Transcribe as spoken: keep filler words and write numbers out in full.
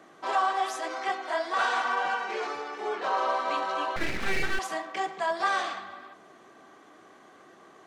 Plorers en català. vint-i-quatre hores en català.